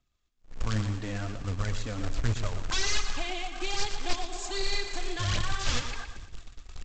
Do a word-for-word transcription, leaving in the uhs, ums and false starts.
bring down the ratio and the threshold. I can't get no sleep tonight.